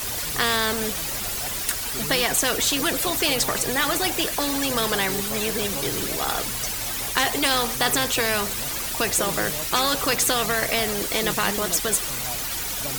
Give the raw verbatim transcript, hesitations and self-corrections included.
Um, but yeah, so she went full Phoenix Force, and that was like the only moment I really, really loved. Uh, no, that's not true. Quicksilver. All of Quicksilver in, in Apocalypse was